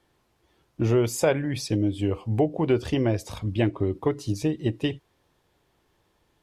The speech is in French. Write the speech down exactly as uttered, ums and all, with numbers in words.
Je salue ces mesures. Beaucoup de trimestres, bien que cotisés, étaient